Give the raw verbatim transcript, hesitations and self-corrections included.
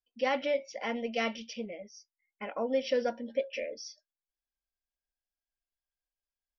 gadgets and the gadgetinas, and only shows up in pictures.